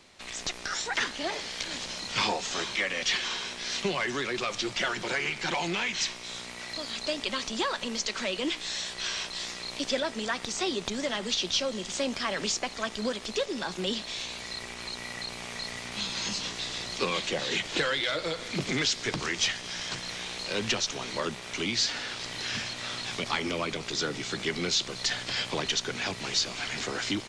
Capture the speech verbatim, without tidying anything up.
Mister Kraken? Oh, forget it. Oh, I really loved you, Carrie, but I ain't got all night. Well, I thank you not to yell at me, Mister Kragen. If you love me like you say you do, then I wish you'd show me the same kind of respect like you would if you didn't love me. Oh, Carrie. Carrie, uh, uh, Miss Pipperidge, uh, just one word, please. I mean, I know I don't deserve your forgiveness, but, well, I just couldn't help myself. I mean, for a few